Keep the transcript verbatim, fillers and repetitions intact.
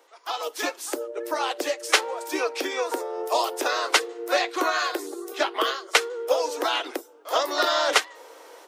Hollow tips, the projects, still kills, hard times, bad crimes, got mines, hoes riding, I'm lying.